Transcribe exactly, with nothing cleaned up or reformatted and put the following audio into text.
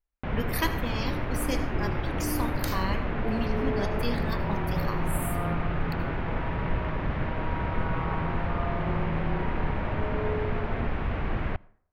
Le cratère possède un pic central au milieu d'un terrain en terrasse.